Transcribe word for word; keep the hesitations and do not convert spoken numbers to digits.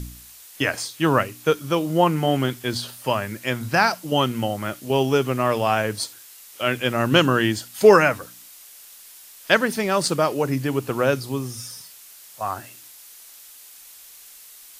Yes, you're right. The the one moment is fun, and that one moment will live in our lives, in our memories, forever. Everything else about what he did with the Reds was fine.